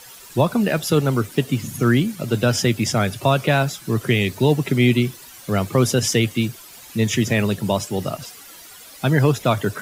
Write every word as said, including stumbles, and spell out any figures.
Welcome to episode number fifty-three of the Dust Safety Science Podcast. We're creating a global community around process safety and industries handling combustible dust. I'm your host, Doctor